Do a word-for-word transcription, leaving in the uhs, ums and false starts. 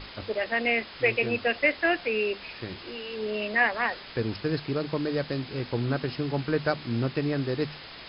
curasanes pequeñitos esos y, sí. y nada más. Pero ustedes que iban con media pen, eh, con una pensión completa no tenían derecho